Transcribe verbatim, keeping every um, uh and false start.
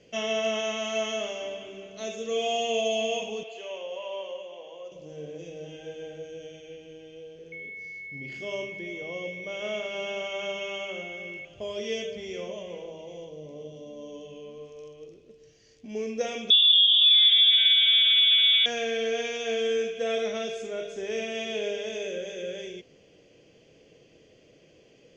از راه و جاده میخوام بیام من پای پیاد موندم در حسرت